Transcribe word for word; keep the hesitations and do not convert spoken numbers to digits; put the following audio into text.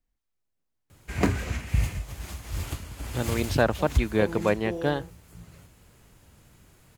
Dan Wind Servant juga kebanyakan